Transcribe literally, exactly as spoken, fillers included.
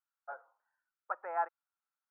Uh, but they had